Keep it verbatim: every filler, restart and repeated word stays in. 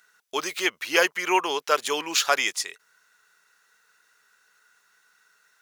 ওদিকে ভিআইপি রোডও তার জৌলুস হারিয়েছে।